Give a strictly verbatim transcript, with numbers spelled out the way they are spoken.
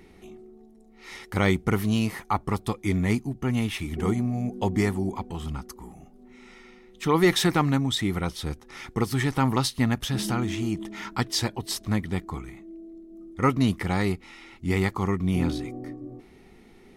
Kraj prvních a proto i nejúplnějších dojmů, objevů a poznatků. Člověk se tam nemusí vracet, protože tam vlastně nepřestal žít, ať se octne kdekoliv. Rodný kraj je jako rodný jazyk.